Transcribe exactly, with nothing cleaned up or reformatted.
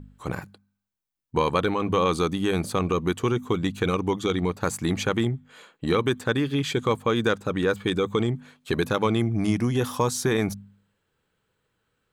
کند. باورمان به آزادی انسان را به طور کلی کنار بگذاریم و تسلیم شویم یا به طریقی شکاف‌هایی در طبیعت پیدا کنیم که بتوانیم نیروی خاص انسان